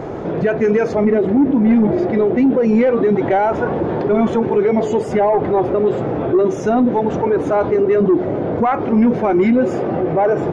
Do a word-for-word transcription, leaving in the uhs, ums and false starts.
de atender as famílias muito humildes, que não tem banheiro dentro de casa. Então esse é um programa social que nós estamos lançando. Vamos começar atendendo quatro mil famílias, várias